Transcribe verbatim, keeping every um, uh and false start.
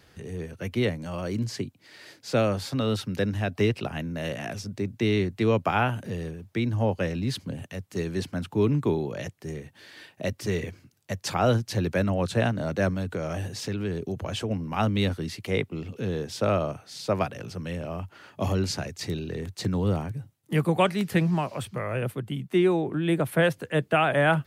øh, regeringer at indse. Så sådan noget som den her deadline, øh, altså det, det, det var bare øh, benhård realisme, at øh, hvis man skulle undgå at, øh, at, øh, at træde Taliban over tæerne, og dermed gøre selve operationen meget mere risikabel, øh, så, så var det altså med at, at holde sig til, øh, til nådearket. Jeg kunne godt lige tænke mig at spørge jer, fordi det jo ligger fast, at der er